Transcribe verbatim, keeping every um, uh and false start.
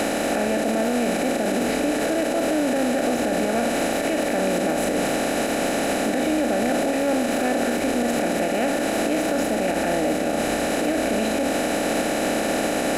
A ja domaluję detalicznie, które potem będę ozdabiała kwiatkami z lasy. Do cieniowania użyłam farb firmy Stamperia. Jest to seria Allegro. I oczywiście